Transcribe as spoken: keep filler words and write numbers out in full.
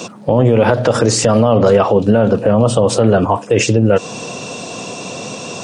Ona görə hətta xristianlar da, yəhudilər də Peyğəmbər sallallahu əleyhi və səlləm haqqında eşidiblər.